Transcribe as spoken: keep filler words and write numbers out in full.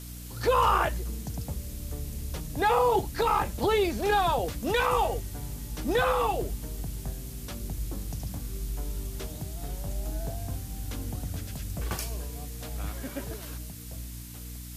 God! No! God, please, no! No! No!